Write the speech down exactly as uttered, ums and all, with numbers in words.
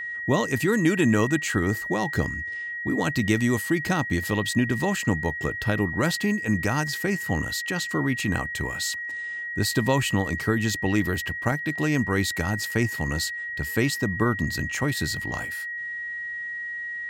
Well, if you're new to Know the Truth, welcome. We want to give you a free copy of Philip's new devotional booklet titled Resting in God's Faithfulness, just for reaching out to us. This devotional encourages believers to practically embrace God's faithfulness to face the burdens and choices of life.